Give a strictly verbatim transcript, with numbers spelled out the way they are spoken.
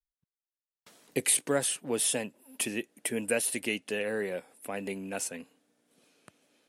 Express was sent to the, to investigate the area, finding nothing.